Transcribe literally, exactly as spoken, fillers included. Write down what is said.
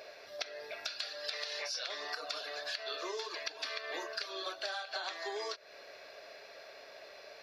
Saan ka man, luluro ko, huwag kang matatakot.